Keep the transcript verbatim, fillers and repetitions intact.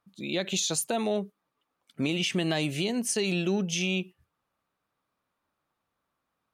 jakiś czas temu mieliśmy najwięcej ludzi